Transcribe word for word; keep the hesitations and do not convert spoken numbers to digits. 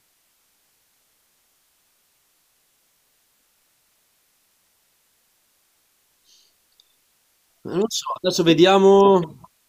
Non lo so, adesso vediamo.